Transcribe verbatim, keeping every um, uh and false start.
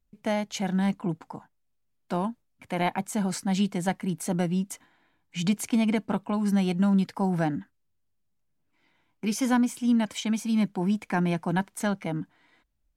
černé klubko. To, které, ať se ho snažíte zakrýt sebe víc, vždycky někde proklouzne jednou nitkou ven. Když se zamyslím nad všemi svými povídkami jako nad celkem,